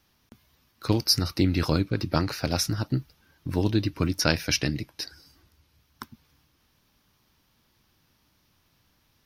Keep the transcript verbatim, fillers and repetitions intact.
Kurz nachdem die Räuber die Bank verlassen hatten, wurde die Polizei verständigt.